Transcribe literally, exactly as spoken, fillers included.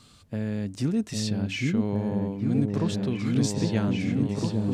ділитися, що ми не просто християни.